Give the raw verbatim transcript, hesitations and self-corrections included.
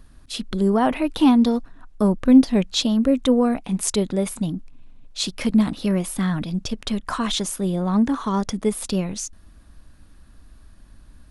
She blew out her candle, opened her chamber door, and stood listening. She could not hear a sound and tiptoed cautiously along the hall to the stairs.